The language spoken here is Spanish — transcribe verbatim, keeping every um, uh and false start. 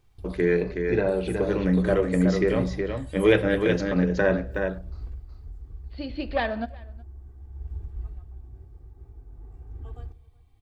que, que ir a recoger un encargo que me hicieron. Me voy a tener que desconectar. Sí, sí, claro, no,